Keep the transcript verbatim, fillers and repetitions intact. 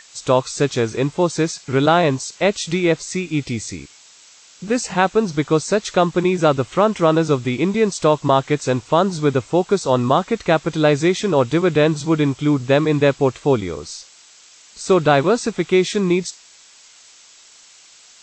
stocks such as Infosys, Reliance, H D F C et cetera. This happens because such companies are the front runners of the Indian stock markets, and funds with a focus on market capitalization or dividends would include them in their portfolios. So diversification needs